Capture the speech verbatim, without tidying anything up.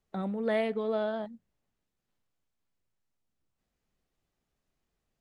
Amo Legolas.